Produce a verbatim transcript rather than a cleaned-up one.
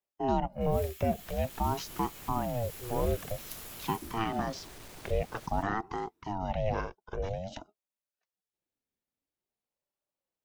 Normalmente le posta ogni martes que temas pri akurata teoria analizo.